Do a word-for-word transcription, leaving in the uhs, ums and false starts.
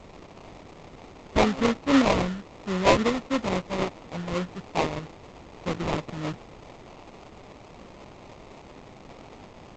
And he's the man who wanders the desert and knows the stars for the alchemist.